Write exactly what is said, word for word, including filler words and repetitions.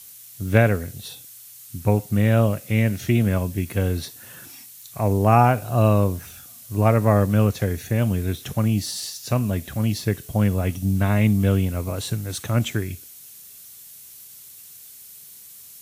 veterans, both male and female, because a lot of a lot of our military family, there's twenty something like twenty-six point nine million of us in this country.